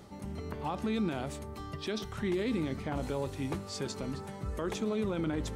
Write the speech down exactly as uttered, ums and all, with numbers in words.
Oddly enough, just creating accountability systems virtually eliminates